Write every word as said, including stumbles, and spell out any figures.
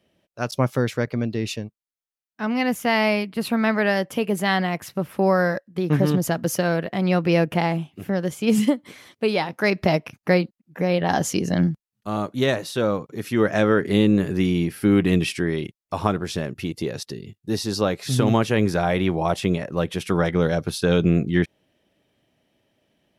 That's my first recommendation. I'm going to say, just remember to take a Xanax before the mm-hmm. Christmas episode and you'll be okay for the season. But yeah, great pick. Great, great uh, season. Uh, yeah. So if you were ever in the food industry, one hundred percent P T S D. This is like so mm-hmm. much anxiety watching it, like just a regular episode, and you're